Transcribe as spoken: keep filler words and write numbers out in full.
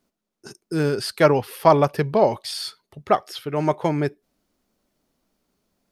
uh, ska då falla tillbaks på plats. För de har kommit